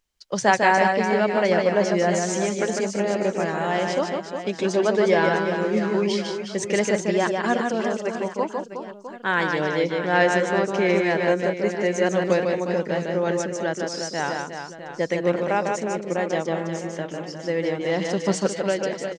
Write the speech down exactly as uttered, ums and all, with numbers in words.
O sea, cada vez que iba por allá por la ciudad, siempre, siempre me preparaba eso. Incluso cuando ya, uy, es que le servía harto arroz de coco. Ay, oye, a veces como que me da tanta tristeza no poder como que otra vez probar esos platos. O sea, ya tengo rato sin ir por allá para necesitarlos. Debería de esto pasar por allá.